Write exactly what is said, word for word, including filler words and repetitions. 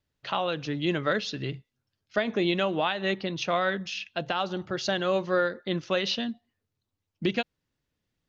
college or university. Frankly, you know why they can charge a thousand percent over inflation? Because